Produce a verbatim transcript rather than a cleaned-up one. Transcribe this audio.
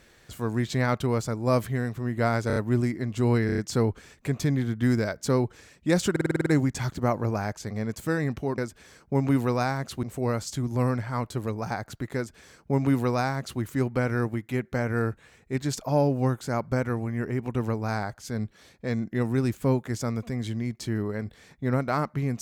for reaching out to us. I love hearing from you guys. I really enjoy it. So continue to do that. So yesterday we talked about relaxing, and it's very important because when we relax, we for us to learn how to relax, because when we relax, we feel better, we get better. It just all works out better when you're able to relax and, and, you know, really focus on the things you need to, and, you know, not being